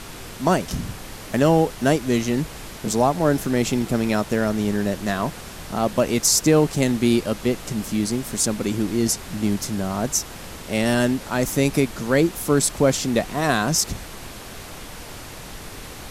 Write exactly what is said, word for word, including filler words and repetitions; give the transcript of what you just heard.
Mike, I know night vision, there's a lot more information coming out there on the internet now, uh, but it still can be a bit confusing for somebody who is new to nods. And I think a great first question to ask